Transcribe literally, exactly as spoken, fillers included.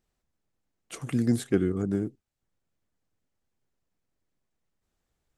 Çok ilginç geliyor. Hani